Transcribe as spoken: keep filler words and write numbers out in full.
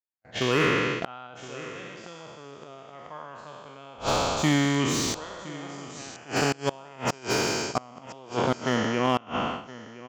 Actually, uh, today, some of uh, our partners helping us to spread to um, all over the country and beyond.